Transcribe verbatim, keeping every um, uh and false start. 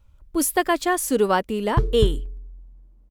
पुस्तकाच्या सुरुवातीला ए.